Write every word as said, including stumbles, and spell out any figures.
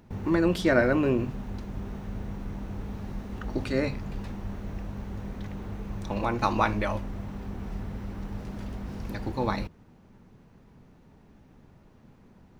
ไม่ต้องเคลียร์อะไรแล้วมึงโอเคสองวันสามวันเดี๋ยวเดี๋ยวกูก็ไหว